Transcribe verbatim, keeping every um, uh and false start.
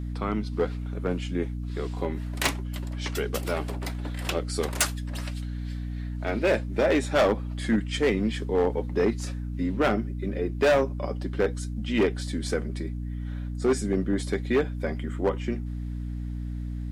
times, but eventually it'll come straight back down like so. And there, that is how to change or update the RAM in a Dell Optiplex G X two seventy. So this has been Bruce Tech here. Thank you for watching.